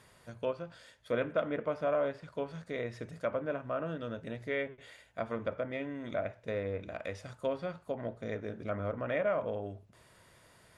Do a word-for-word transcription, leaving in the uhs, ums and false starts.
Esas cosas suelen también pasar a veces cosas que se te escapan de las manos en donde tienes que afrontar también la, este, la- esas cosas como que de, de la mejor manera o